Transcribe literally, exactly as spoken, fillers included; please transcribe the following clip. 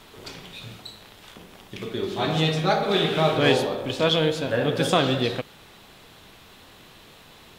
Они одинаковые или кадровые? То есть присаживаемся. Да, ну да. Ты сам веди.